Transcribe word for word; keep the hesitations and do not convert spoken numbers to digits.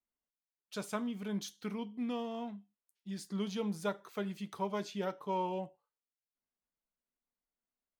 czasami wręcz trudno jest ludziom zakwalifikować jako